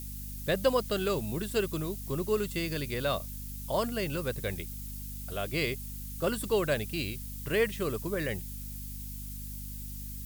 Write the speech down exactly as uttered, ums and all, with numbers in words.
పెద్ద మొత్తంలో ముడిసరుకును కొనుగోలు చేయగలిగేలా ఆన్లైన్లో వెతకండి, అలాగే కలుసుకోవడానికి ట్రేడ్ షోలకు వెళ్ళండి.